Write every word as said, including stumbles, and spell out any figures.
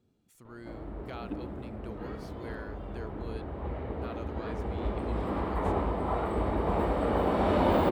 through God opening doors where there would not otherwise be open doors.